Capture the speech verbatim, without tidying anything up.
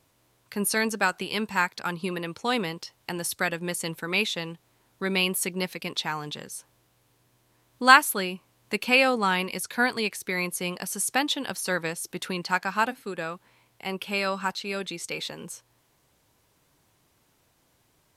Concerns about the impact on human employment and the spread of misinformation remain significant challenges. Lastly, the Keio line is currently experiencing a suspension of service between Takahata Fudo and Keio Hachioji stations.